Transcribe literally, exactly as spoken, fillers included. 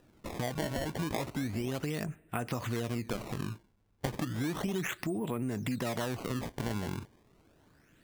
Vorbereitung auf die Serie als auch währenddessen. Es gibt so viele Spuren, die daraus entspringen.